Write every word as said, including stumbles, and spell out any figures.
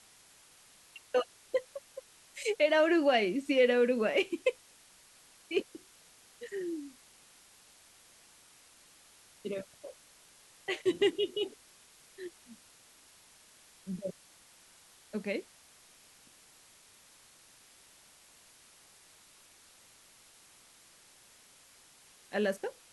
Era Uruguay, sí, era Uruguay. Sí, pero- Ok, Alaska.